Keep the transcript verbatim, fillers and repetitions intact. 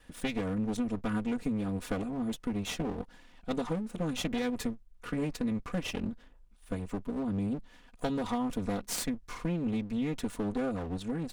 figure and was not a bad-looking young fellow, I was pretty sure, and the hope that I should be able to create an impression, favourable, I mean, on the heart of that supremely beautiful girl was very